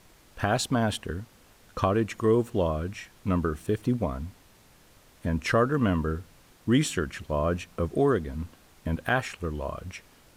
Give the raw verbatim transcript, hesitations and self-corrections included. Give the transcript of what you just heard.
Past Master, Cottage Grove Lodge, number fifty-one, and Charter Member, Research Lodge of Oregon and Ashlar Lodge,